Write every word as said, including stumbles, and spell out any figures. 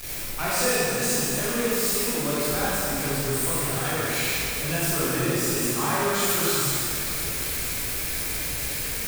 I said, listen, everybody single likes bats because we're fucking Irish. And that's what it is. It's Irish versus